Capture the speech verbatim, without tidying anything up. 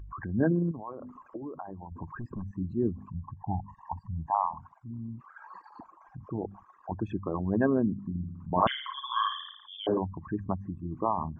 부르는 All I Want for Christmas is You 듣고 왔습니다. 음, 또 어떠실까요? 왜냐면 음, All I Want for Christmas is You가